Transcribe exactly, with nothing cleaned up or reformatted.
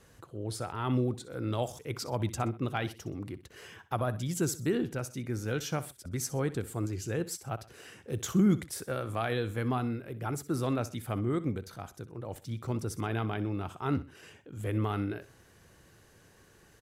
große Armut noch exorbitanten Reichtum gibt. Aber dieses Bild, das die Gesellschaft bis heute von sich selbst hat, äh, trügt, äh, weil wenn man ganz besonders die Vermögen betrachtet, und auf die kommt es meiner Meinung nach an, wenn man